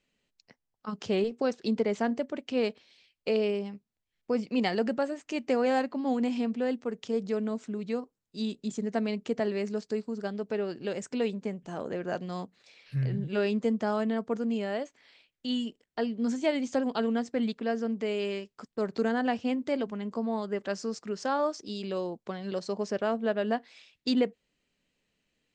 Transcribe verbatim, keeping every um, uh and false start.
Ok, pues interesante porque, eh, pues mira, lo que pasa es que te voy a dar como un ejemplo del por qué yo no fluyo y, y siento también que tal vez lo estoy juzgando, pero lo, es que lo he intentado, de verdad, no, eh, Mm, lo he intentado en oportunidades y al- no sé si has visto algu- algunas películas donde c- torturan a la gente, lo ponen como de brazos cruzados y lo ponen los ojos cerrados, bla, bla, bla, y le